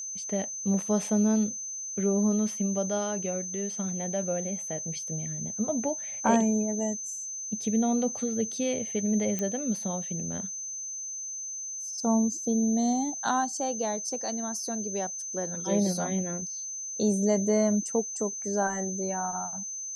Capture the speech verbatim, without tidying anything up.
İşte Mufasa'nın ruhunu Simba'da gördüğü sahnede böyle hissetmiştim yani. Ama bu e, Ay evet. iki bin on dokuzdaki filmi de izledin mi, son filmi? Son filmi. Aa şey gerçek animasyon gibi yaptıklarını Aynen, diyorsun. aynen. İzledim. Çok çok güzeldi ya.